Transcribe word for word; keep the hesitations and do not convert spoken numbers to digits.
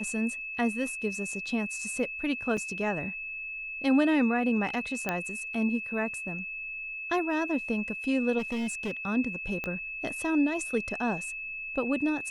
lessons, as this gives us a chance to sit pretty close together, and when I am writing my exercises and he corrects them, I rather think a few little things get onto the paper that sound nicely to us, but would not